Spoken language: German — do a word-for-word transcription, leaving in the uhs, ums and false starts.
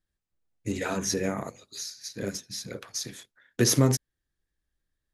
Ja, sehr, also, das ist sehr, sehr passiv. Bis man's